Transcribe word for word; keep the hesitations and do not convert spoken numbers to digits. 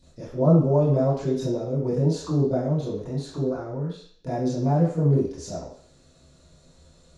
If one boy maltreats another within school bounds or within school hours, that is a matter for me to settle.